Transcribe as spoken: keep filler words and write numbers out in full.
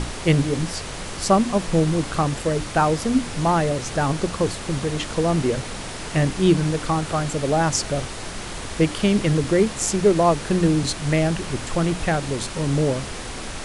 Indians, some of whom would come for a thousand miles down the coast from British Columbia, and even the confines of Alaska. They came in the great cedar log canoes manned with twenty paddlers or more.